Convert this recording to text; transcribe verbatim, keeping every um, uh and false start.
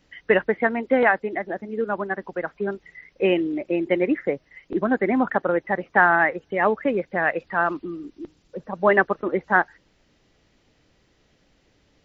pero especialmente ha, ten, ha tenido una buena recuperación en, en Tenerife. Y bueno, tenemos que aprovechar esta, este auge y esta, esta, esta buena esta